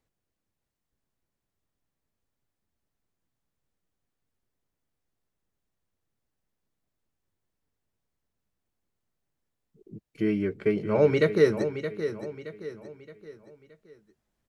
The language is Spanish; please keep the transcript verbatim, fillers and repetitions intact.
Ok, ok. No, mira que, de-